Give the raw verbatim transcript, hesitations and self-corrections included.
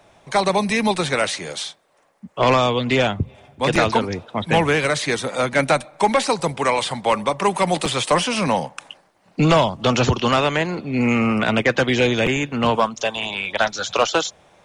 Alcalde, bon dia i moltes gràcies. Hola, bon dia. Bon Què dia. tal, Jordi? Com estem? Molt bé, gràcies. Encantat. Com va ser el temporal a Sant Pont? Va provocar moltes destrosses o no? No, doncs afortunadament en aquest episodi d'ahir no vam tenir grans destrosses.